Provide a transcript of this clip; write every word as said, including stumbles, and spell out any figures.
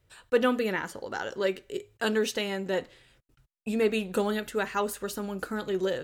But don't be an asshole about it. Like, understand that you may be going up to a house where someone currently lives.